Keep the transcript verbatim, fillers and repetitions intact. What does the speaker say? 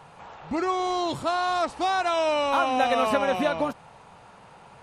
Brujas Faro. Anda que no se merecía.